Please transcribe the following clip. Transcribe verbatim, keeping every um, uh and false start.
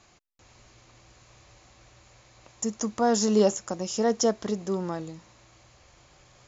ты тупая железка нахера тебя придумали